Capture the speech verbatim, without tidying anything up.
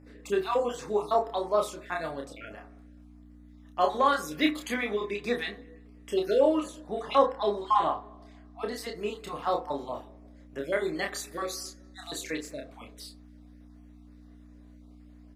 to those who help Allah subhanahu wa ta'ala. Allah's victory will be given to those who help Allah. What does it mean to help Allah? The very next verse illustrates that point.